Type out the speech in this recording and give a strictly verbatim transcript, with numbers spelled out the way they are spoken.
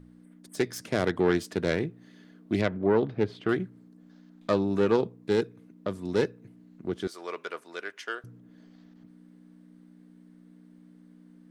six categories today. We have world history, a little bit of lit, which is a little bit of literature,